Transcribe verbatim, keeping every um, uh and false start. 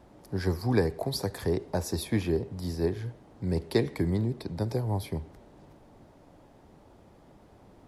Je voulais consacrer à ces sujets, disais-je, mes quelques minutes d'intervention.